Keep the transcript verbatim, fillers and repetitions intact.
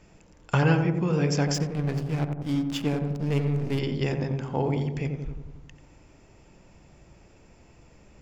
Other people with the exact same name as Yap Yi Jian, Ling Li Yan, and Ho Yiping.